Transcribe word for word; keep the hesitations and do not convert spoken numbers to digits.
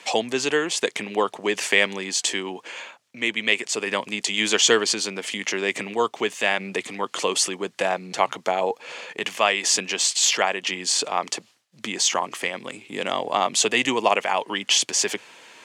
home visitors that can work with families to maybe make it so they don't need to use their services in the future. They can work with them. They can work closely with them, talk about advice and just strategies um, to be a strong family, you know. Um, so they do a lot of outreach specific